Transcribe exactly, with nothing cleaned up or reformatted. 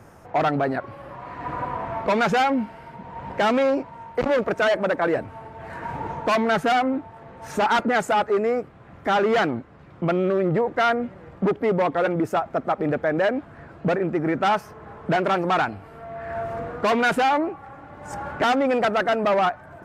orang banyak. Komnas H A M, kami ingin percaya kepada kalian. Komnas H A M, saatnya saat ini kalian menunjukkan bukti bahwa kalian bisa tetap independen, berintegritas, dan transparan. Komnas H A M, kami ingin katakan bahwa